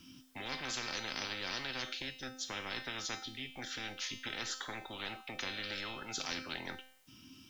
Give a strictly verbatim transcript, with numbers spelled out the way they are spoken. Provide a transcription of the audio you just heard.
Morgen soll eine Ariane-Rakete zwei weitere Satelliten für den G P S-Konkurrenten Galileo ins All bringen.